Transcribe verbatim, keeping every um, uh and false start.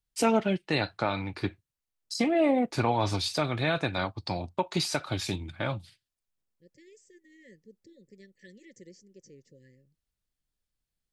시작을 할 때 약간 그 팀에 들어가서 시작을 해야 되나요? 보통 어떻게 시작할 수 있나요? 어, 테니스는 보통 그냥 강의를 들으시는 게 제일 좋아요.